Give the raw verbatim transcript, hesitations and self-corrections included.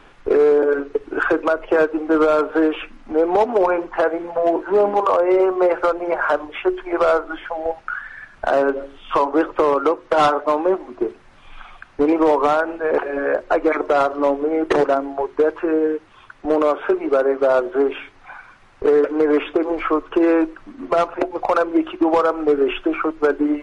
خدمت کردیم به ورزش. ما مهمترین موضوعمون آیه مهرانی همیشه توی ورزشمون از سابق تا حالا برنامه بوده. یعنی واقعا اگر برنامه بلند مدت مناسبی برای ورزش نوشته می شد که من فکر میکنم یکی دو بارم نوشته شد ولی